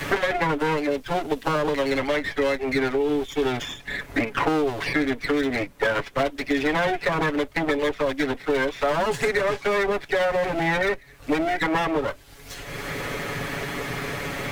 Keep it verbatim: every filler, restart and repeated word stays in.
I'm going to go, I'm going to talk to the pilot, I'm going to make sure I can get it all sort of in cool, suited through to me, uh, Spud, because you know you can't have an opinion unless I give it first. So I'll keep you, I'll tell you what's going on in the air, then you can run with it.